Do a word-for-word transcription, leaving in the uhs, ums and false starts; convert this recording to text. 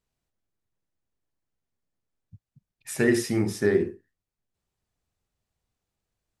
Sei sim, sei.